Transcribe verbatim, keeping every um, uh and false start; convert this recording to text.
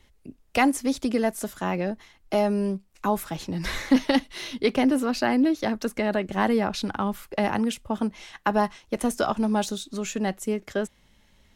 Ganz wichtige letzte Frage. Ähm, aufrechnen. Ihr kennt es wahrscheinlich, ihr habt das gerade, gerade ja auch schon auf, äh, angesprochen, aber jetzt hast du auch nochmal so, so schön erzählt, Chris,